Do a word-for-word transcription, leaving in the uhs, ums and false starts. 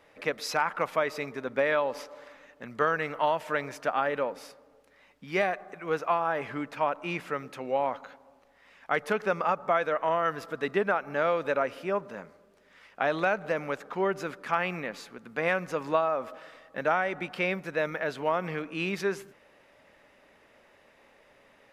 kept sacrificing to the Baals and burning offerings to idols. Yet it was I who taught Ephraim to walk. I took them up by their arms, but they did not know that I healed them. I led them with cords of kindness, with the bands of love, and I became to them as one who eases